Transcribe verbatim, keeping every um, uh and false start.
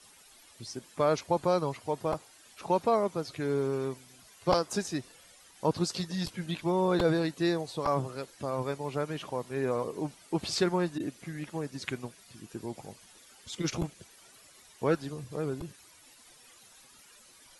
Je sais pas, je crois pas, non, je crois pas. Je crois pas, hein, parce que... Enfin, tu sais, c'est... Entre ce qu'ils disent publiquement et la vérité, on saura vra... pas vraiment jamais, je crois. Mais euh, officiellement et publiquement, ils disent que non, qu'ils étaient pas au courant. Ce que je trouve... Ouais, dis-moi, ouais, vas-y.